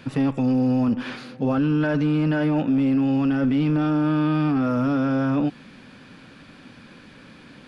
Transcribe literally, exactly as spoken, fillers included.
والذين يؤمنون بما